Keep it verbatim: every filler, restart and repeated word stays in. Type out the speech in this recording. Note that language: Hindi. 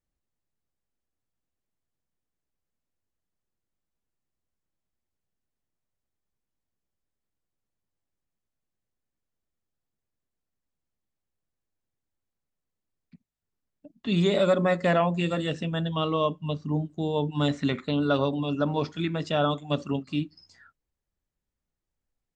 तो ये अगर मैं कह रहा हूँ कि अगर जैसे मैंने मान लो अब मशरूम को अब मैं सिलेक्ट करने लगा हूँ, मतलब मोस्टली मैं चाह रहा हूँ कि मशरूम की